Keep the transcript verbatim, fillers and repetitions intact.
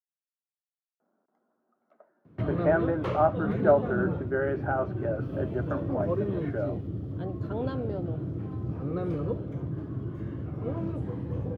The Camdens offer shelter to various house guests at different points in the show. 아니 강남면허. 강남면허?